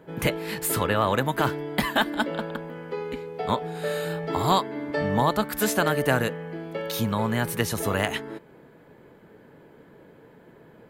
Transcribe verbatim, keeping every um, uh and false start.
って、それは俺もか。あ、あ、また靴下投げてある。昨日のやつでしょ、それ。